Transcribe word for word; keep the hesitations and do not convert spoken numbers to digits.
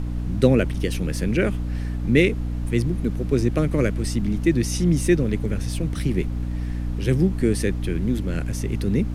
dans l'application Messenger, mais Facebook ne proposait pas encore la possibilité de s'immiscer dans les conversations privées. J'avoue que cette news m'a assez étonné.